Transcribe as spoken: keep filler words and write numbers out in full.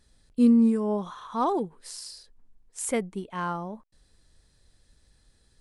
"In your house," said the owl.